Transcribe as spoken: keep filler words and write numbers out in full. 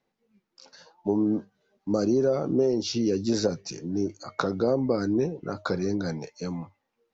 Mu marira menshi yagize ati “Ni akagambane n'akarengane M.